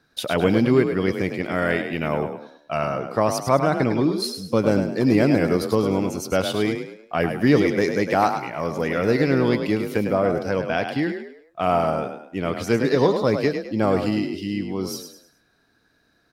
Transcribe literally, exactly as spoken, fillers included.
So I went into it really thinking, all right, you know, uh, Cross is probably not going to lose. But then in the end there, those closing moments especially, I really, they, they got me. I was like, are they going to really give Finn Balor the title back here? Uh, you know, because it, it looked like it. You know, he he was